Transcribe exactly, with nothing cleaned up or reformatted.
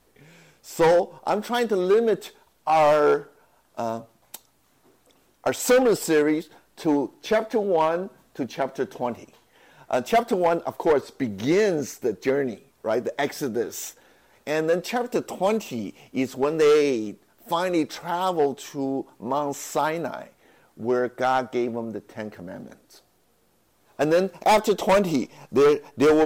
So I'm trying to limit our uh, our sermon series to chapter one to chapter twenty. Uh, chapter one, of course, begins the journey, right? The Exodus. And then chapter twenty is when they finally travel to Mount Sinai, where God gave them the Ten Commandments. And then after twenty, there, there will